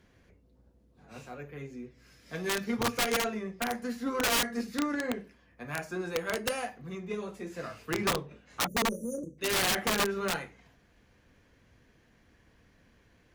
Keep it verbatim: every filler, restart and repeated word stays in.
That's how they're crazy. And then people start yelling, "Act the shooter! Act the shooter!" And as soon as they heard that, me and Diego tasted our freedom. I felt there. I kind of just went like.